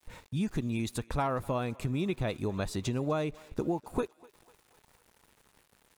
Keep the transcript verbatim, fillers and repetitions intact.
you can use to clarify and communicate your message in a way that will quick